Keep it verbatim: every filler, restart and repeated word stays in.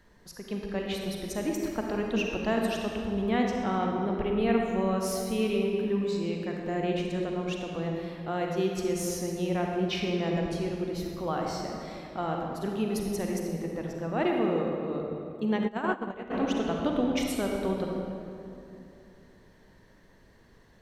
с каким-то количеством специалистов, которые тоже пытаются что-то поменять, например, в сфере инклюзии, когда речь идет о том, чтобы дети с нейроотличиями адаптировались в классе. С другими специалистами, когда разговариваю, иногда говорят о том, что там кто-то учится, кто-то